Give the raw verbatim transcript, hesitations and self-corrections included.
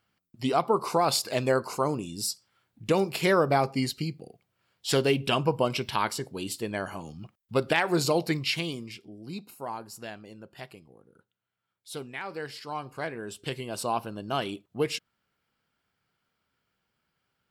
the upper crust and their cronies don't care about these people. So they dump a bunch of toxic waste in their home, but that resulting change leapfrogs them in the pecking order. So now they're strong predators picking us off in the night, which